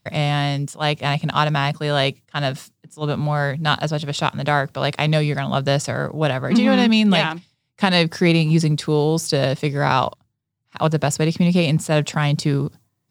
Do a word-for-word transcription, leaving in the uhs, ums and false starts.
and like, and I can automatically like kind of, it's a little bit more, not as much of a shot in the dark, but like, I know you're going to love this or whatever. Do you mm-hmm. know what I mean? Like yeah. kind of creating, using tools to figure out how the best way to communicate instead of trying to